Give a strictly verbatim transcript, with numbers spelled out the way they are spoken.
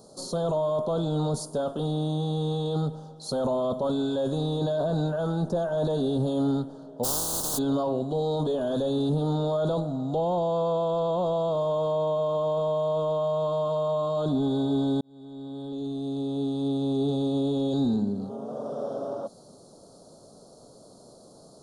صراط المستقيم صراط الذين أنعمت عليهم المغضوب عليهم ولا الضالين.